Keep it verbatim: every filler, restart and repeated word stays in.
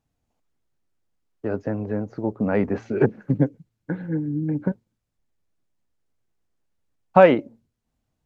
いや、全然すごくないです。はい。